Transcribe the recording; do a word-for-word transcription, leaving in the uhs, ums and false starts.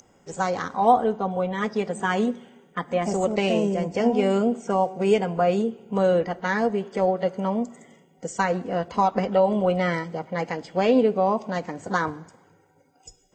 say à ó đưa còn mùi ná chia ta say à tè xua tè chẳng chẳng dưỡng sột vía đầm bấy mờ thật tá vì châu được nóng ta say thọt bẹ đốn mùi nà dập này càng chuối đưa có này càng đầm